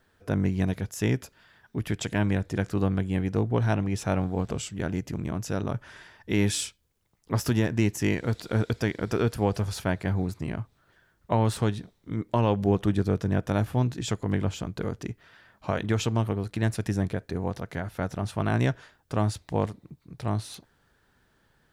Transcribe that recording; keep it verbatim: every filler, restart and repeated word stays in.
még ilyeneket szét, úgyhogy csak elméletileg tudom meg ilyen videókból, három egész három voltos ugye a lítium-ion cella, és azt ugye dé cé öt volthoz fel kell húznia. Ahhoz, hogy alapból tudja tölteni a telefont, és akkor még lassan tölti. Ha gyorsabban akarod, kilenc vagy tizenkettő voltra kell feltranszponálnia, transport, transz,